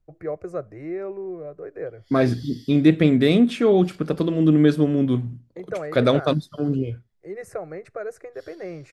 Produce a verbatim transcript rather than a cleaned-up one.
o pior pesadelo, a doideira. Mas independente ou, tipo, tá todo mundo no mesmo mundo? Então, Tipo, aí que cada um tá tá. no seu mundinho. Inicialmente parece que é independente.